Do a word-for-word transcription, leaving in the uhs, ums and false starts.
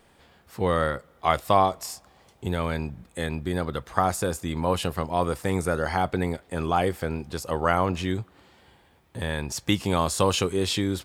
for our thoughts, you know, and, and being able to process the emotion from all the things that are happening in life and just around you, and speaking on social issues,